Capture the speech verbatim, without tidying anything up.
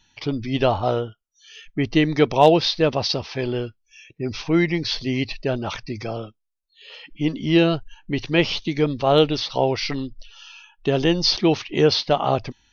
Widerhall, mit dem Gebraus der Wasserfälle, dem Frühlingslied der Nachtigall. In ihr mit mächtigem Waldesrauschen der Lenzluft erster Atem